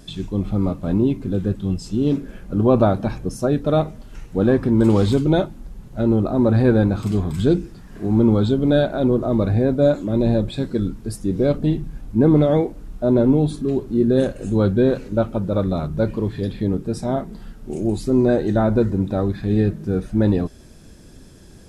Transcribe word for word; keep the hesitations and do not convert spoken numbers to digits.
باش يكون فما بانيك لدى التونسيين، الوضع تحت السيطرة، ولكن من واجبنا أن الأمر هذا ناخذوه بجد، ومن واجبنا أن الأمر هذا معناها بشكل استباقي نمنع أن نوصلوا إلى الوباء لا قدر الله. تذكروا في ألفين وتسعة وصلنا إلى عدد متاع وفيات ثمانية.